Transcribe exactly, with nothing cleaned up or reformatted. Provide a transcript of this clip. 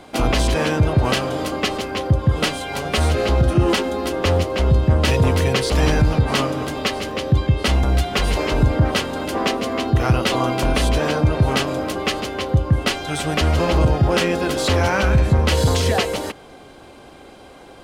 Understand the world, lose one single do, then you can stand the world. Gotta understand the world, cause when you blow away the sky. Check.